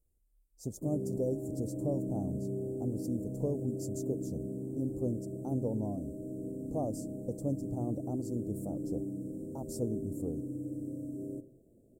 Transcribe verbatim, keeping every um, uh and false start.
Subscribe today for just twelve pounds and receive a twelve-week subscription in print and online, plus a twenty pounds Amazon gift voucher, absolutely free.